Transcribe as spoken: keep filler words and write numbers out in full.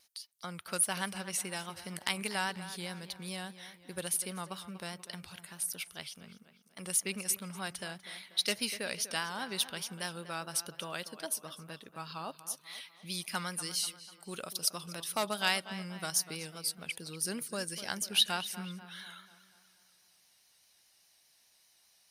Und kurzerhand habe ich sie daraufhin eingeladen, hier mit mir über das Thema Wochenbett im Podcast zu sprechen. Und deswegen ist nun heute Steffi für euch da. Wir sprechen darüber, was bedeutet das Wochenbett überhaupt? Wie kann man sich gut auf das Wochenbett vorbereiten? Was wäre zum Beispiel so sinnvoll, sich anzuschaffen?